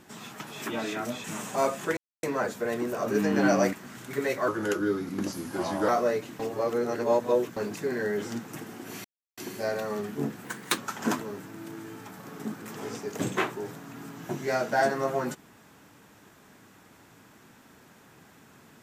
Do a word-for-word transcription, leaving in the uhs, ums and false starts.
Yada yada. Uh, pretty much. But I mean, the other mm. thing that I like, you can make art. It really easy because uh, you got like other than the ball boat and tuners that um. Let's see if that's cool. You got that in level one.